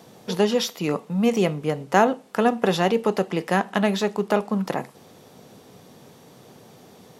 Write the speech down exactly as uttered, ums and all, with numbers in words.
de gestió mediambiental que l'empresari pot aplicar en executar el contracte.